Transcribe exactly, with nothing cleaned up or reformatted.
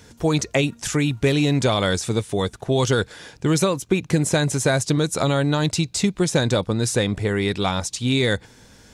zero point eight three billion dollars for the fourth quarter. The results beat consensus estimates and are ninety-two percent up on the same period last year.